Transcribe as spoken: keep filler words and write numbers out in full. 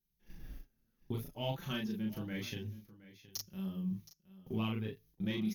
with all kinds of information. Um, a lot of it maybe